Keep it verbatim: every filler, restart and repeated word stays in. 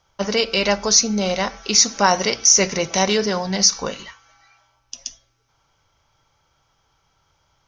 Su madre era cocinera y su padre secretario de una escuela.